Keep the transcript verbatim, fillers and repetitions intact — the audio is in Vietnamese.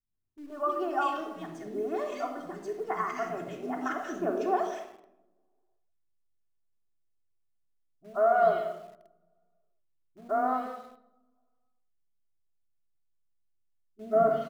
Nhưng có khi ông chẳng biết, ông chẳng biết là con này bị ăn mắng kiểu như thế. Ờ. Ờ. Ờ.